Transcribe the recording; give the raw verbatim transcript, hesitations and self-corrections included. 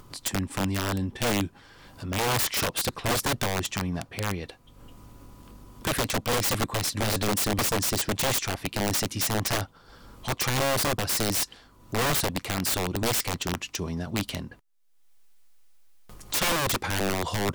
to and from the island too, and may ask shops to close their doors during that period. Prefectural police have requested residents and businesses reduce traffic in the city centre, while trains and buses will also be cancelled or rescheduled during that weekend. China and Japan will hold